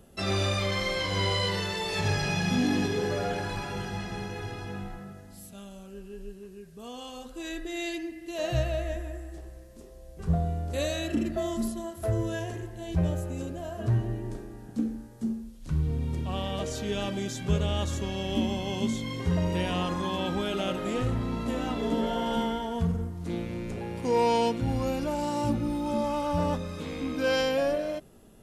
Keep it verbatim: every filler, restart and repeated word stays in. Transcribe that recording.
Hermosa, fuerte y pasional, hacia mis brazos te arrojo el ardiente amor, como el agua de